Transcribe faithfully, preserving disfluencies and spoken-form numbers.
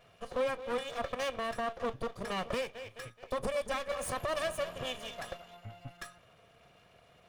तो कोई कोई अपने माँ बाप को दुख ना दे तो फिर जागरण सफल है संत वीर जी का।